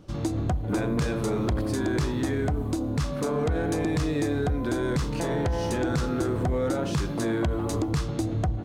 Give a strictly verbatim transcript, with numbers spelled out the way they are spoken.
And I never looked to you for any indication of what I should do.